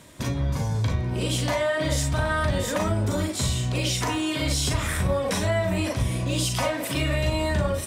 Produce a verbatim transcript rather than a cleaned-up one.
Ich lerne Spanisch und Deutsch, ich spiele Schach und Klavier, ich kämpfe, gewinne und